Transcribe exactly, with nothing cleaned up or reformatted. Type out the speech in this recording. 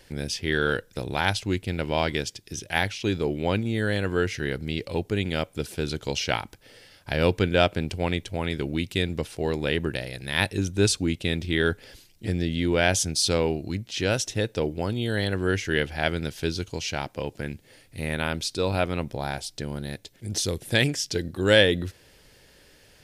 this here, the last weekend of August is actually the one year anniversary of me opening up the physical shop. I opened up in twenty twenty, the weekend before Labor Day, and that is this weekend here in the U S, and so we just hit the one year anniversary of having the physical shop open, and I'm still having a blast doing it. And so thanks to Greg